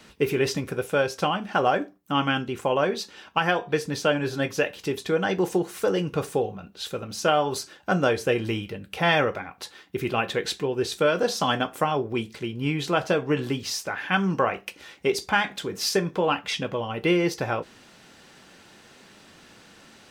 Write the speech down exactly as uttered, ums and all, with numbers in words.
If you're listening for the first time, hello, I'm Andy Follows. I help business owners and executives to enable fulfilling performance for themselves and those they lead and care about. If you'd like to explore this further, sign up for our weekly newsletter, Release the Handbrake. It's packed with simple, actionable ideas to help